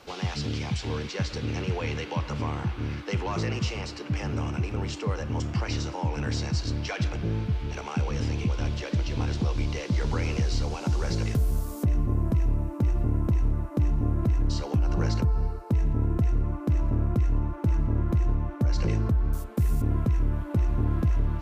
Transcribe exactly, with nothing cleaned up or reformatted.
One acid capsule or ingested in any way, they bought the farm. They've lost any chance to depend on and even restore that most precious of all inner senses, judgment. And in my way of thinking, without judgment, you might as well be dead. Your brain is, so why not the rest of you? Yeah, yeah, yeah, yeah, yeah, yeah. So why not the rest of you? Yeah, yeah, yeah, yeah, yeah, yeah. Rest of you. Yeah, yeah, yeah, yeah.